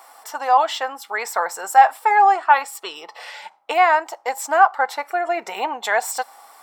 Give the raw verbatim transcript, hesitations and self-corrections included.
to the ocean's resources at fairly high speed, and it's not particularly dangerous to